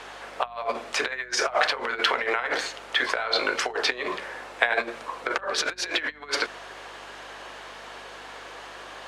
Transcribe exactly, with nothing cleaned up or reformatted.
Um, today is October the twenty-ninth, two thousand fourteen, and the purpose of this interview was to